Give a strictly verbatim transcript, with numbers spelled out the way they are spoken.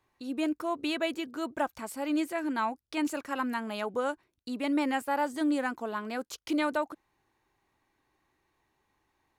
इभेन्टखौ बेबायदि गोब्राब थासारिनि जाहोनाव केनसेल खालामनांनायावबो इभेन्ट मेनेजारआ जोंनि रांखौ लांनायाव थिखिनियाव दावखो...